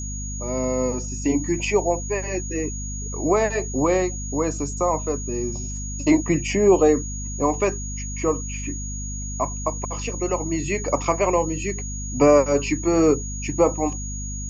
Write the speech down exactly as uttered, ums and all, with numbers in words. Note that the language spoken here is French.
Euh, c'est c'est une culture en fait. Et- ouais, ouais, ouais, c'est ça en fait. Et c'est une culture et, et en fait, tu, tu, tu- à, à partir de leur musique, à travers leur musique, bah, tu peux, tu peux apprendre